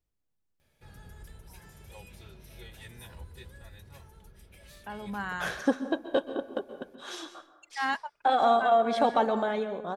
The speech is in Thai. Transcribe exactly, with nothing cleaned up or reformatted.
없어. 이거 옛날 업데이트 안에서 ปาโลมานะ เออเออเออมีโชว์ปาโลมาอยู่อ๋อ